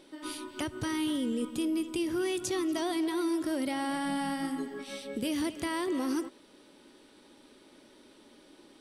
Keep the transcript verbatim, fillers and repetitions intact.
तपाई नीति नीति हुए चंदन गोरा देहता महक